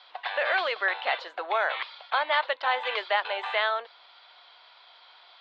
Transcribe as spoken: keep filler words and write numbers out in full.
The early bird catches the worm. Unappetizing as that may sound,